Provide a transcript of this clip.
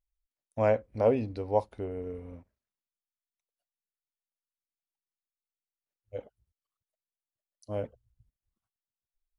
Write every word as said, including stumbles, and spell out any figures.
Ouais, bah oui, de voir que. Ouais, ouais.